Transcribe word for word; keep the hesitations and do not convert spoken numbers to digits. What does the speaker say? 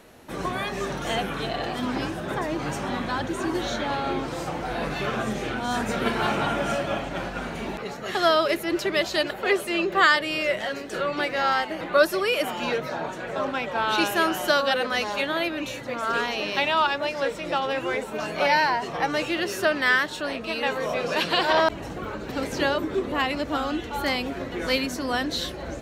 Yeah. Anyways, sorry, I'm about to see the show. Uh, Hello, it's intermission. We're seeing Patty, and oh my god. Rosalie is beautiful. Oh my god. She sounds so good. I'm like, you're not even trying. I know, I'm like listening to all their voices. Yeah, I'm like, you're just so naturally beautiful. I can never do that. Uh, Post show, Patty LuPone sang Ladies to Lunch.